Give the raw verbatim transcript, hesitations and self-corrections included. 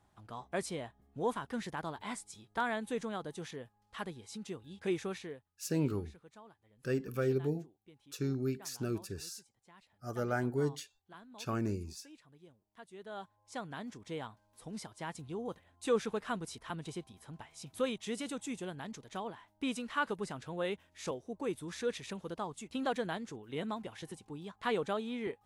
昂高，而且魔法更是达到了 S 级。当然，最重要的就是他的野心只有一，可以说是 single. Date available. Two weeks notice. Other language Chinese. 非常的厌恶，他觉得像男主这样从小家境优渥的人，就是会看不起他们这些底层百姓，所以直接就拒绝了男主的招来。毕竟他可不想成为守护贵族奢侈生活的道具。听到这，男主连忙表示自己不一样，他有朝一日